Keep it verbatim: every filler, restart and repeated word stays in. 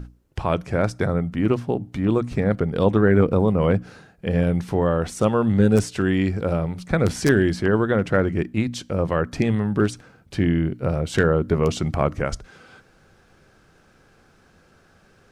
podcast down in beautiful Beulah Camp in El Dorado, Illinois. And for our summer ministry um, kind of series here, we're going to try to get each of our team members to uh, share a devotion podcast.